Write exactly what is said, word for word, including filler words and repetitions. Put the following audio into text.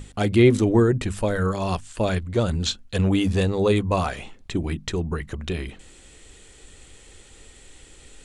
I gave the word to fire off five guns, and we then lay by to wait till break of day.